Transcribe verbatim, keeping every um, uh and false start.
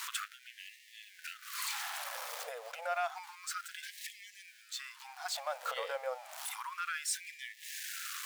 부자범입니다. 네, 우리나라 항공사들이 할 수 있는 문제이긴 하지만 그러려면 예. 여러 나라의 승인을